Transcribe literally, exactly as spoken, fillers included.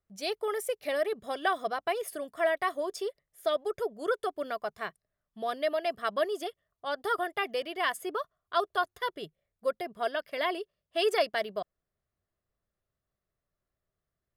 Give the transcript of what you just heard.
ଯେକୌଣସି ଖେଳରେ ଭଲ ହବା ପାଇଁ ଶୃଙ୍ଖଳାଟା ହଉଛି ସବୁଠୁ ଗୁରୁତ୍ୱପୂର୍ଣ୍ଣ କଥା । ମନେ ମନେ ଭାବନି ଯେ ଅଧ ଘଣ୍ଟା ଡେରିରେ ଆସିବ ଆଉ ତଥାପି ଗୋଟେ ଭଲ ଖେଳାଳି ହେଇଯାଇପାରିବ ।